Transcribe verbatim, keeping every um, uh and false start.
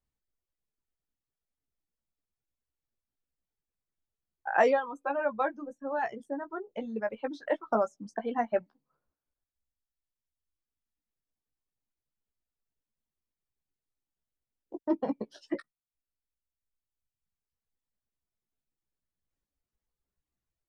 ايوه أنا مستغرب برضو، بس هو السينابون اللي ما بيحبش القرفه خلاص مستحيل هيحبه.